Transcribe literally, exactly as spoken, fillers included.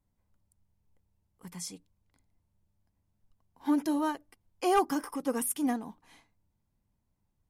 私、本当は絵を描くことが好きなの。